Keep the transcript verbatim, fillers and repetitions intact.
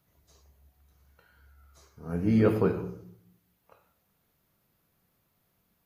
علي يا خويا.